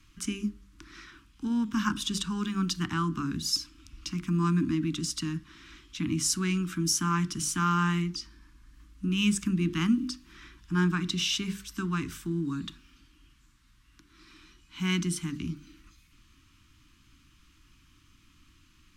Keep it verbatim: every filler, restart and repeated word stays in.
or perhaps just holding onto the elbows. Take a moment maybe just to gently swing from side to side. Knees can be bent, and I invite you to shift the weight forward. Head is heavy.